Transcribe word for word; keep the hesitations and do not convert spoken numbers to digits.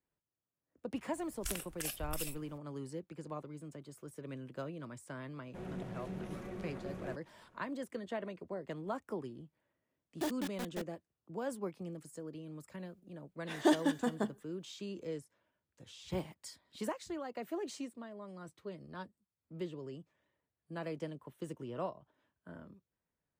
But because I'm so thankful for this job and really don't want to lose it because of all the reasons I just listed a minute ago, you know, my son, my mental health, paycheck, whatever, I'm just going to try to make it work. And luckily, the food manager that was working in the facility and was kind of, you know, running the show in terms of the food, she is the shit. She's actually like, I feel like she's my long-lost twin, not visually, not identical physically at all. Um,